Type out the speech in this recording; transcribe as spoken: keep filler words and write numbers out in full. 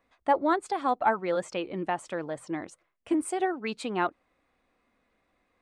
that wants to help our real estate investor listeners consider reaching out